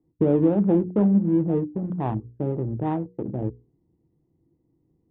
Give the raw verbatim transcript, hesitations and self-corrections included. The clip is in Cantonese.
這樣好鍾意去觀塘四鄰街食嚟